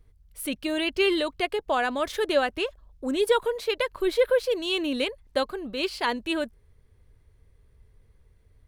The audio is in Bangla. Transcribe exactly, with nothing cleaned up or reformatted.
সিকিউরিটির লোকটাকে পরামর্শ দেওয়াতে উনি যখন সেটা খুশি খুশি নিয়ে নিলেন, তখন বেশ শান্তি হচ্ছিল।